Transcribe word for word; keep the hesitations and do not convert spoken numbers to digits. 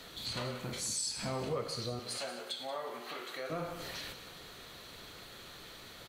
So that's how it works, as I understand it. Tomorrow we'll put it together.